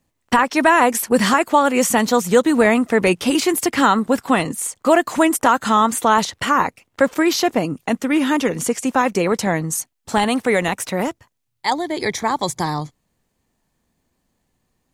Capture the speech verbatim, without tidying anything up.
Pack your bags with high-quality essentials you'll be wearing for vacations to come with Quince. Go to quince.com slash pack for free shipping and three sixty-five day returns. Planning for your next trip? Elevate your travel style